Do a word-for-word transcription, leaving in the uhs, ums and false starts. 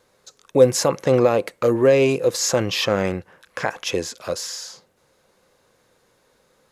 when something like a ray of sunshine catches us.